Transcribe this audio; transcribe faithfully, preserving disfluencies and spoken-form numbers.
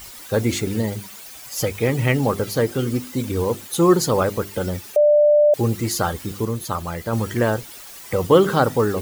म्हाका दिशिल्लें second hand motorcycle विकती घेवप चड सवाय पडटलें, पूण ती सारकी करून सांबाळटा म्हटल्यार डबल खार पडलो.